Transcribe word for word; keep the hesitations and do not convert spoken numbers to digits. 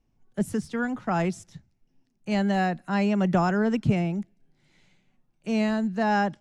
a sister in Christ, and that I am a daughter of the King, and that